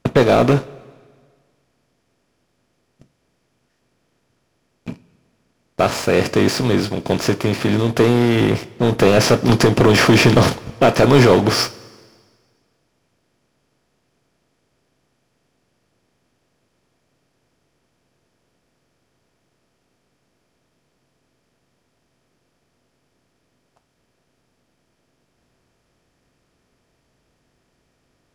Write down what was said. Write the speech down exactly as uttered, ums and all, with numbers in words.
pegada. Tá certo, é isso mesmo. Quando você tem filho não tem. Não tem essa. Não tem por onde fugir não. Até nos jogos.